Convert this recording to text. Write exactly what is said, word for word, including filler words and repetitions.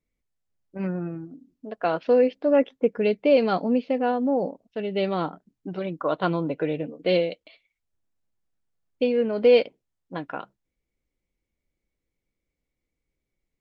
うん。だからそういう人が来てくれて、まあお店側もそれでまあドリンクは頼んでくれるので、っていうので、なんか